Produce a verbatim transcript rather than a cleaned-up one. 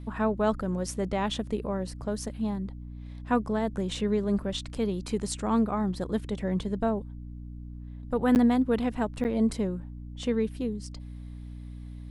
How welcome was the dash of the oars close at hand. How gladly she relinquished Kitty to the strong arms that lifted her into the boat. But when the men would have helped her into, she refused.